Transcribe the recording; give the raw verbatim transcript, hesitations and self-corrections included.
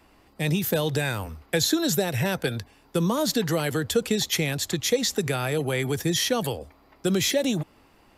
and he fell down. As soon as that happened, the Mazda driver took his chance to chase the guy away with his shovel. The machete